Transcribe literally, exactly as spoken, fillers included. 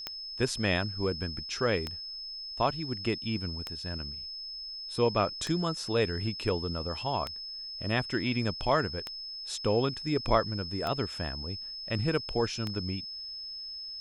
This man, who had been betrayed, thought he would get even with his enemy. So about two months later he killed another hog, and after eating a part of it, stole into the apartment of the other family and hid a portion of the meat.